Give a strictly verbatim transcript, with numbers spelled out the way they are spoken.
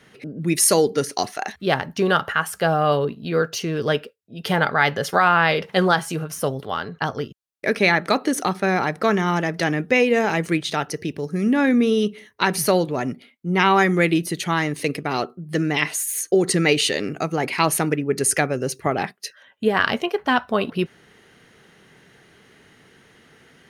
we've sold this offer. Yeah. Do not pass go. You're too, like, you cannot ride this ride unless you have sold one at least. Okay, I've got this offer. I've gone out. I've done a beta. I've reached out to people who know me. I've sold one. Now I'm ready to try and think about the mass automation of like how somebody would discover this product. Yeah, I think at that point, people